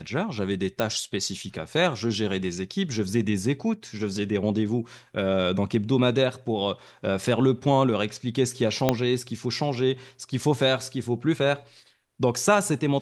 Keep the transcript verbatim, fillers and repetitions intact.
j'avais des tâches spécifiques à faire, je gérais des équipes, je faisais des écoutes, je faisais des rendez-vous euh, donc hebdomadaires pour euh, faire le point, leur expliquer ce qui a changé, ce qu'il faut changer, ce qu'il faut faire, ce qu'il faut plus faire. Donc ça, c'était mon